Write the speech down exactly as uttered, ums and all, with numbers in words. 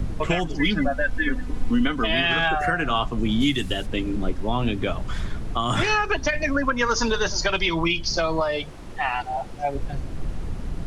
Okay, told, we, about that too. Remember, yeah. we ripped the credit off and we yeeted that thing like long ago. Uh, yeah, but technically when you listen to this, it's going to be a week, so like, uh, I, I,